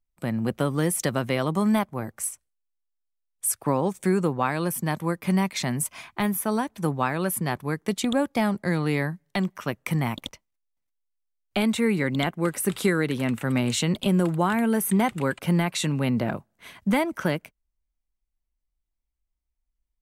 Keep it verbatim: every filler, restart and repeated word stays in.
Open with the list of available networks. Scroll through the wireless network connections and select the wireless network that you wrote down earlier and click Connect. Enter your network security information in the wireless network connection window. Then click